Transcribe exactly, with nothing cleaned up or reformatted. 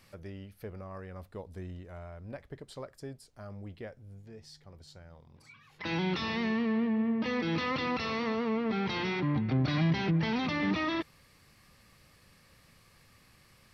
the Fibonari, and I've got the uh, neck pickup selected, and we get this kind of a sound.